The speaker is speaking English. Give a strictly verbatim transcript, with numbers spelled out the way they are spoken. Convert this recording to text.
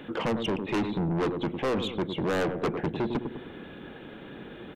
consultation was the first which arrived the participants